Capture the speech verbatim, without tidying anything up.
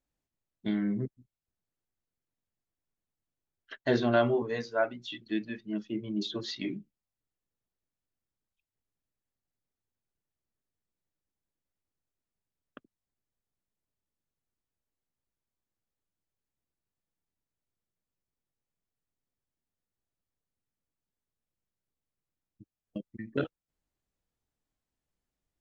Mhm. Elles ont la mauvaise habitude de devenir féministes aussi. Oui.